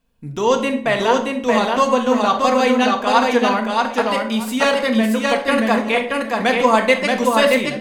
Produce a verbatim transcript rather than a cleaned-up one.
ਦੋ ਦਿਨ ਪਹਿਲਾਂ ਤੁਹਾਡੇ ਵੱਲੋਂ ਲਾਪਰਵਾਹੀ ਨਾਲ ਕਾਰ ਚਲਾਉਣ ਅਤੇ ਈਸੀਆਰ ਤੇ ਮੈਨੂੰ ਕੱਟਣ ਕਰਕੇ ਮੈਂ ਤੁਹਾਡੇ ਤੇ ਗੁੱਸੇ ਸੀ।